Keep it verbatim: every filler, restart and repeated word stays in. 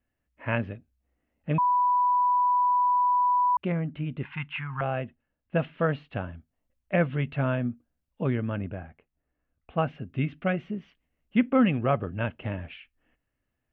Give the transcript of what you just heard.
has it. And guaranteed to fit you right the first time, every time, or your money back. Plus, at these prices, you're burning rubber, not cash.